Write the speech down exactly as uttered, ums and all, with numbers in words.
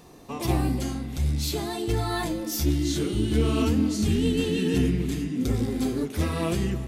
这远行里乐开